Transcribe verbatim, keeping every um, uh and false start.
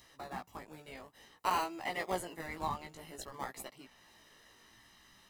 by that point we knew. Um, and it wasn't very long into his remarks that he